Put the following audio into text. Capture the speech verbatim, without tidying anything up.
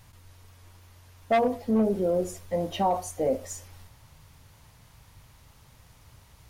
Both noodles and chopsticks.